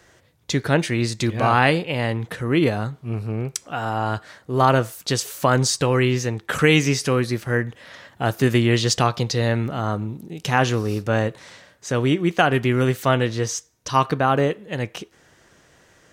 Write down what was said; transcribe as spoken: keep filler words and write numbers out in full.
two countries, Dubai yeah. and Korea. Mm-hmm. Uh, a lot of just fun stories and crazy stories we've heard uh, through the years just talking to him um, casually. But so we, we thought it'd be really fun to just talk about it and a